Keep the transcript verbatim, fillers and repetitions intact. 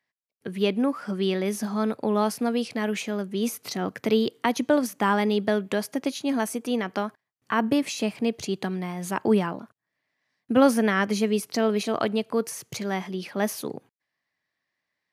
V jednu chvíli zhon u Lawsonových narušil výstřel, který, ač byl vzdálený, byl dostatečně hlasitý na to, aby všechny přítomné zaujal. Bylo znát, že výstřel vyšel od někud z přilehlých lesů.